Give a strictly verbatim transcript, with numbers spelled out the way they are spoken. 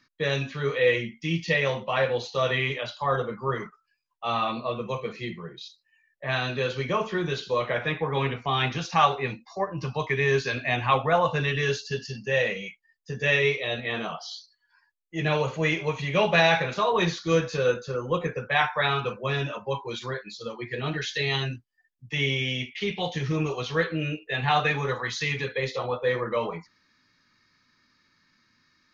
been through a detailed Bible study as part of a group um, of the book of Hebrews. And as we go through this book, I think we're going to find just how important a book it is and, and how relevant it is to today, today and, and us. You know, if we if you go back, and it's always good to, to look at the background of when a book was written so that we can understand the people to whom it was written and how they would have received it based on what they were going through.